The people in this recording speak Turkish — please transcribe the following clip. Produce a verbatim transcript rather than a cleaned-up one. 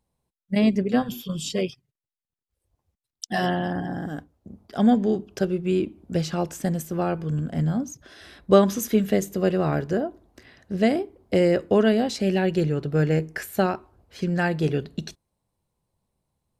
Neydi biliyor musun? Şey, eee, ama bu tabii bir beş altı senesi var bunun en az. Bağımsız Film Festivali vardı ve eee, oraya şeyler geliyordu, böyle kısa filmler geliyordu.